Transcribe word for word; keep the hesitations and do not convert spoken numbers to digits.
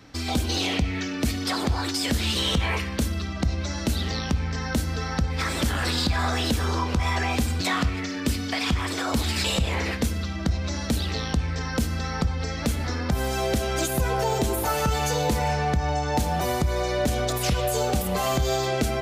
Don't want to hear. I'm gonna show you where it's dark, but have no fear. There's something inside you. It's hard to explain.